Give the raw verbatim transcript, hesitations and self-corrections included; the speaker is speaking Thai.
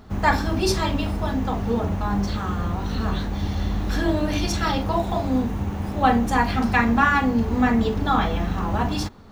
แต่คือพี่ชัยไม่ควรตกหล่นตอนเช้าค่ะคือพี่ชัยก็คงควรจะทำการบ้านมานิดหน่อยอะค่ะว่าพี่